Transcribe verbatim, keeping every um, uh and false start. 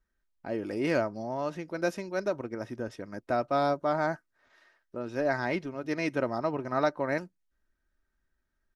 Ah, yo le dije, vamos cincuenta cincuenta porque la situación no está para... Pa, pa- entonces, ajá, y tú no tienes y tu hermano, ¿por qué no hablas con él?